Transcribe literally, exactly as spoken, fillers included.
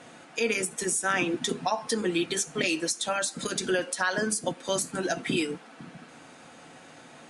It is designed to optimally display the star's particular talents or personal appeal.